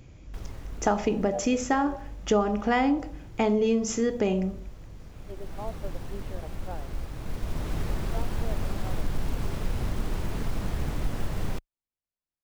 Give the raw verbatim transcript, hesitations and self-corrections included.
Taufik Batisah, John Klang, and Lim Tze Peng. It is also the future of Christ.